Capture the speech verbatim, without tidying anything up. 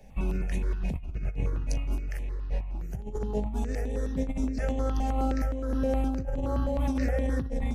मेरी जान, मेरी